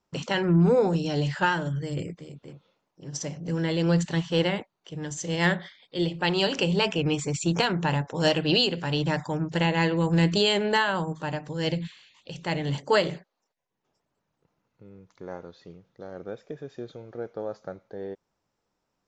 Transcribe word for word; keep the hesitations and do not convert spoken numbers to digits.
están muy alejados de, de- de, no sé, de una lengua extranjera que no sea el español, que es la que necesitan para poder vivir, para ir a comprar algo a una tienda o para poder estar en la escuela. Mm, claro, sí. La verdad es que ese sí es un reto bastante